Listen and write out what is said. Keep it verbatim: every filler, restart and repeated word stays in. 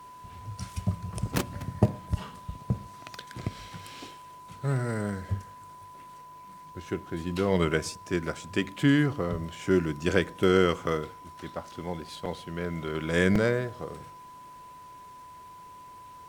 Euh, monsieur le président de la Cité de l'Architecture, euh, monsieur le directeur euh, du département des sciences humaines de l'A N R, euh,